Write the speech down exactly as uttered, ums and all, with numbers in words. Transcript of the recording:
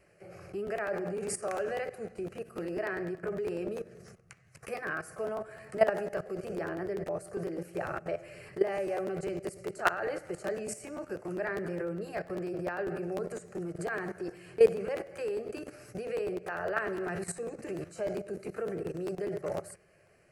in grado di risolvere tutti i piccoli grandi problemi che nascono nella vita quotidiana del Bosco delle Fiabe. Lei è un agente speciale, specialissimo, che con grande ironia, con dei dialoghi molto spumeggianti e divertenti, diventa l'anima risolutrice di tutti i problemi del Bosco.